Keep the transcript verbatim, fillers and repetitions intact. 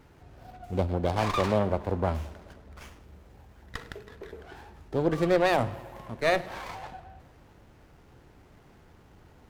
Mudah-mudahan Komel nggak terbang. Tunggu di sini Mel, oke? Okay?